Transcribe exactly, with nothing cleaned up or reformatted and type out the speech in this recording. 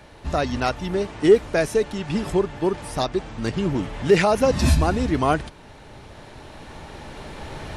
तैनाती में एक पैसे की भी खुर्द बुर्द साबित नहीं हुई, लिहाजा जिस्मानी रिमांड